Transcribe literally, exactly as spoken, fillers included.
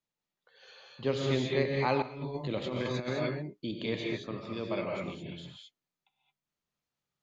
George siente algo que los hombres saben y que es desconocido para los niños.